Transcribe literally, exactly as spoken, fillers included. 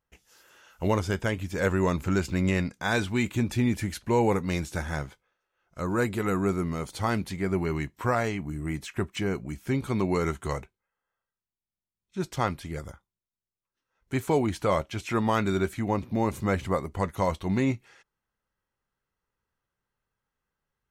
I want to say thank you to everyone for listening in as we continue to explore what it means to have a regular rhythm of time together where we pray, we read scripture, we think on the Word of God. Just time together. Before we start, just a reminder that if you want more information about the podcast or me,